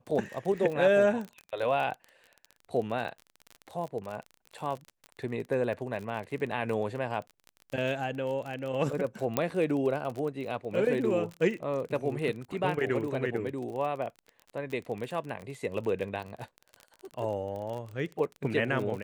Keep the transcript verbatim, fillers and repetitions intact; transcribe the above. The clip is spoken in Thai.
ผมเอาพูดตรงนะผมบอกเลยว่าผมอ่ะพ่อผมอ่ะชอบ Terminator อะไรพวกนั้นมากที่เป็นอาโนใช่ไหมครับเอออาโนอาโนแต่ผมไม่เคยดูนะเอาพูดจริงอ่ะผมไม่เคยดูเออแต่ผมเห็นที่บ้านผมดูกันแต่ผมไม่ดูเพราะว่าแบบตอนเด็กผมไม่ชอบหนังที่เสียงระเบิดดังๆอ่ะอ๋อเฮ้ยผมแนะนำผม